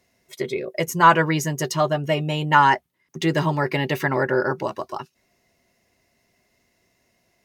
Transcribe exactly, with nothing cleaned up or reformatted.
to do. It's not a reason to tell them they may not do the homework in a different order or blah, blah, blah.